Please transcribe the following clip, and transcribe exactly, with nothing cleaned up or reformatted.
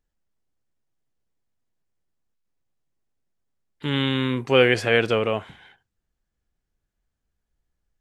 Mm, puede que esté abierto, bro.